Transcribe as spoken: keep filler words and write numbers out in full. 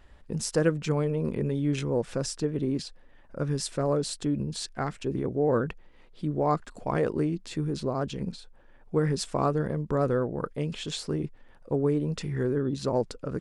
Instead of joining in the usual festivities of his fellow students after the award, he walked quietly to his lodgings, where his father and brother were anxiously awaiting to hear the result of the